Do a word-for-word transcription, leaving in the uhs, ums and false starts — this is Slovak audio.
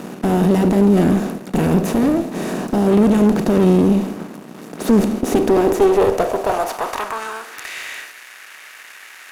hľadania práce ľuďom, ktorí sú v situácii, že takú pomoc potrebujú.